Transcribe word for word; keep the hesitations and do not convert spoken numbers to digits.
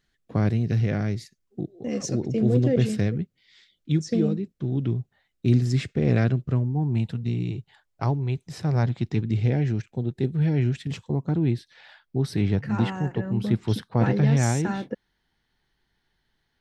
quarenta reais. O, É, só que o, o tem povo não muita gente. percebe. E o pior Sim. de tudo, eles esperaram para um momento de aumento de salário que teve de reajuste. Quando teve o reajuste, eles colocaram isso. Ou seja, descontou como se Caramba, fosse que quarenta reais palhaçada.